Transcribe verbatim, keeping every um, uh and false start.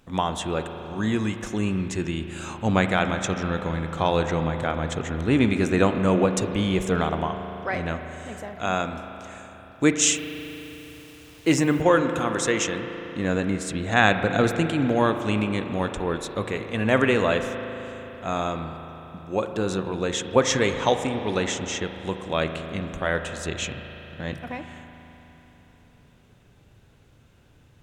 Moms who like really cling to the, oh my God, my children are going to college. Oh my God, my children are leaving, because they don't know what to be if they're not a mom. Right. You know? Exactly. Um, which is an important conversation, you know, that needs to be had. But I was thinking more of leaning it more towards, okay, in an everyday life, um, what does a relation, what should a healthy relationship look like in prioritization, right? Okay.